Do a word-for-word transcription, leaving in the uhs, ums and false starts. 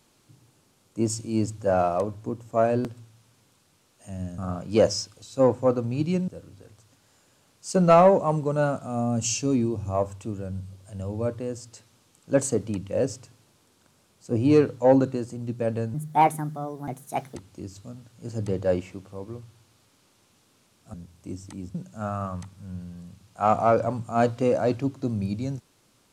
This is the output file, and uh, yes, so for the median the results. So now I'm gonna uh, show you how to run ANOVA test. Let's say t-test. So here all the tests independent. Bad sample. Let's check with this one. Is a data issue problem. And this is um, I I um, I, I took the median.